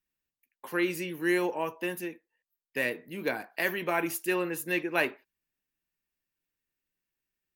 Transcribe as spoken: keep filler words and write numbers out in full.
crazy, real, authentic, that you got everybody stealing this nigga. Like,